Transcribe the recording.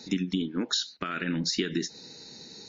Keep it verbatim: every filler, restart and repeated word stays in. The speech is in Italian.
Il Linux pare non sia destinato